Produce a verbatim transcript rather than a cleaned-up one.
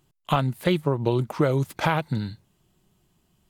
unfavorable growth pattern.